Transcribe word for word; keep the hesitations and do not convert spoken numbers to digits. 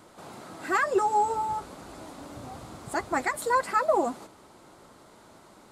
Hallo! Sag mal ganz laut Hallo!